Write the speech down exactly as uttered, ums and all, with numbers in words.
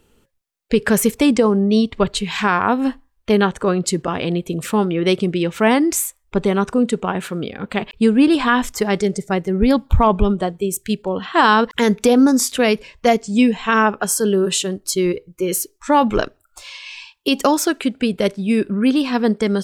Because if they don't need what you have, they're not going to buy anything from you. They can be your friends, but they're not going to buy from you, okay? You really have to identify the real problem that these people have and demonstrate that you have a solution to this problem. It also could be that you really haven't demonstrated